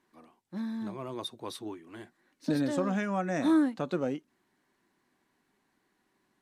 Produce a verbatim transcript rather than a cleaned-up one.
から、うん、なかなかそこはすごいよね。でね、その辺はね、はい、例えば